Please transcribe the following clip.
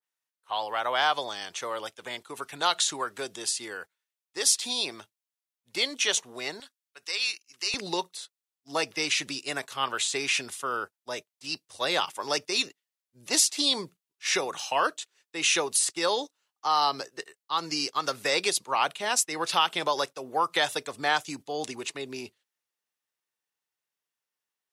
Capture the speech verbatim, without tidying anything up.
Colorado Avalanche or like the Vancouver Canucks, who are good this year. This team didn't just win, but they they looked like they should be in a conversation for like deep playoff. Or like they, this team showed heart. They showed skill. Um, on the on the Vegas broadcast, they were talking about like the work ethic of Matthew Boldy, which made me